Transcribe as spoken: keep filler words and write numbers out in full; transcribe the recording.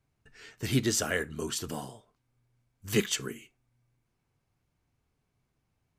that he desired most of all: victory.